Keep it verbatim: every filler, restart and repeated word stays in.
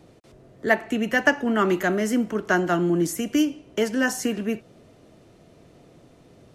L'activitat econòmica més important del municipi és la silvicultura.